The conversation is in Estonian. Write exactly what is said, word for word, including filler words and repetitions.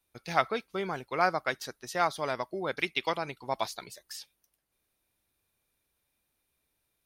teha kõikvõimaliku laevakaitsjate seas oleva kuue Briti kodaniku vabastamiseks.